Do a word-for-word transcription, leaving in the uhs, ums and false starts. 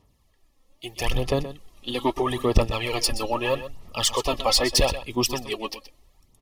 Interneten, leku publikoetan nabigatzen dugunean, askotan pasahitza ikusten digute.